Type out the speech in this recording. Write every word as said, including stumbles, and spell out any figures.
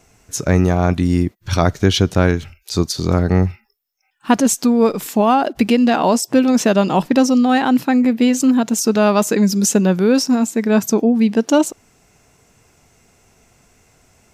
Jetzt ein Jahr die praktische Teil sozusagen. Hattest du vor Beginn der Ausbildung, ist ja dann auch wieder so ein Neuanfang gewesen, hattest du da, warst du irgendwie so ein bisschen nervös und hast dir gedacht so, oh, wie wird das?